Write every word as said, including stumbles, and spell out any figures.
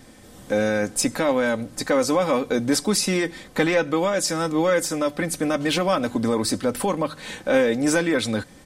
Цікавая, цікавая завага. Дыскусіі, калі адбываюцца, яны адбываюцца на, в прынцыпе, на абмежаваных у Беларусі платформах незалежных.